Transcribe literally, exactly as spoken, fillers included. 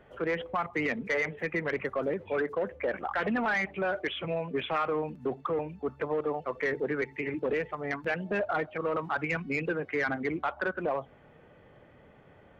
Suresh Kumar P N, K M C T medical college, Kozhikode, Kerala. കഠിനമായിട്ടുള്ള വിഷമവും വിഷാദവും ദുഃഖവും കുറ്റബോധവും ഒക്കെ ഒരു വ്യക്തിയിൽ ഒരേ സമയം രണ്ട് ആഴ്ചകളോളം അധികം നീണ്ടു നിൽക്കുകയാണെങ്കിൽ അത്തരത്തിലുള്ള അവസ്ഥ